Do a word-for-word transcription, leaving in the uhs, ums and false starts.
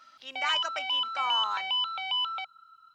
กินได้ก็ไปกินก่อน